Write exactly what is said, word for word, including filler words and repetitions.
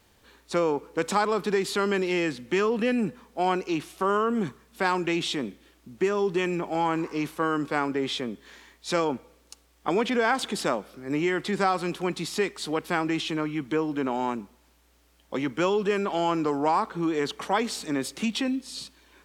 So the title of today's sermon is Building on a Firm Foundation. Building on a Firm Foundation. So I want you to ask yourself, in the year two thousand twenty-six, what foundation are you building on? Are you building on the rock who is Christ and his teachings?